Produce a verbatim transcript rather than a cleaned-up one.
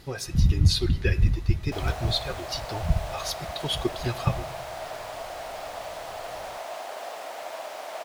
Monoacétylène solide a été détecté dans l'atmosphère de Titan par spectroscopie infrarouge.